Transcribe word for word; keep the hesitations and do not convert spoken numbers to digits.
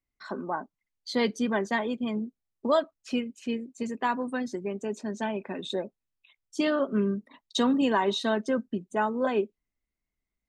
很晚，所以基本上一天，不过其实其实其实大部分时间在车上也可以睡，就嗯总体来说就比较累，